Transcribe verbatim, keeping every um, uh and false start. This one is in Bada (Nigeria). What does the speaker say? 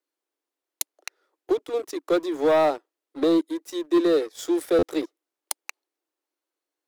Utun ti Côte d'Ivoire, mei iti délai sous-feutré.